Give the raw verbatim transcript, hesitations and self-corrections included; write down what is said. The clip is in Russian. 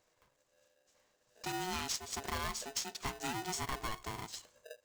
Ты меня еще собралась учить, как деньги зарабатывать?